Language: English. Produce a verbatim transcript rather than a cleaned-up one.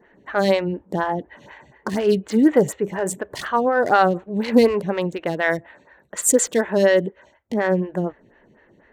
time that I do this because the power of women coming together, sisterhood, and the